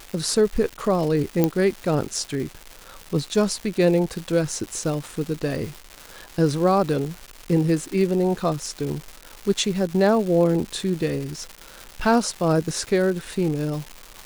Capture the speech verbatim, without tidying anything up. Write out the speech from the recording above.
of Sir Pitt Crawley in Great Gaunt Street was just beginning to dress itself for the day, as Rawdon, in his evening costume, which he had now worn two days, passed by the scared female,